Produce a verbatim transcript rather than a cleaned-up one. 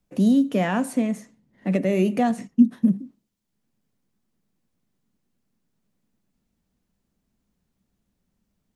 ¿Ti qué haces? ¿A qué te dedicas?